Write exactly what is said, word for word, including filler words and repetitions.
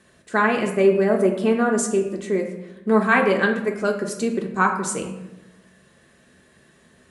Try as they will, they cannot escape the truth, nor hide it under the cloak of stupid hypocrisy.